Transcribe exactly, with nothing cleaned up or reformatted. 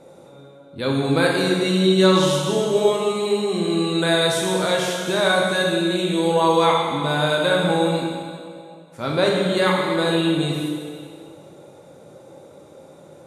يومئذ يصدر الناس أشتاتا ليروا أعمالهم فمن يعمل مثل